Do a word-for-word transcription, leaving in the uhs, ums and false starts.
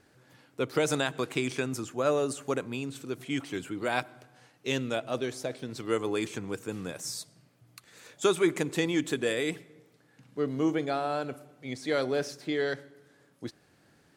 The present applications, as well as what it means for the futures, we wrap in the other sections of Revelation within this. So as we continue today, we're moving on. You see our list here.